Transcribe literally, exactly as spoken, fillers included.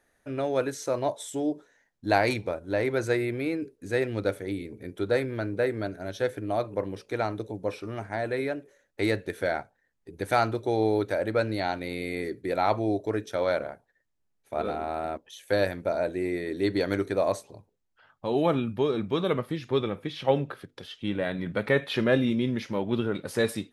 ان هو لسه ناقصه لعيبه لعيبه زي مين؟ زي المدافعين. انتوا دايما دايما انا شايف ان اكبر مشكله عندكم في برشلونه حاليا هي الدفاع. الدفاع عندكم تقريبا يعني بيلعبوا كرة شوارع. فانا مش فاهم بقى ليه ليه بيعملوا كده اصلا. هو الب- البودلة، مفيش بودلة، مفيش عمق في التشكيلة. يعني الباكات شمال يمين مش موجود غير الأساسي.